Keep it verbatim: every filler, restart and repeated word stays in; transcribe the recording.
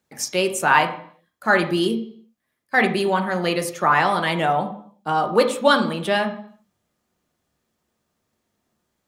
Stateside, Cardi B. Cardi B won her latest trial, and I know. Uh, which one, Legia?